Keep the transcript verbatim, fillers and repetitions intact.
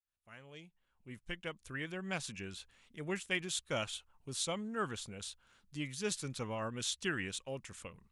Finally, we've picked up three of their messages in which they discuss, with some nervousness, the existence of our mysterious ultrophone.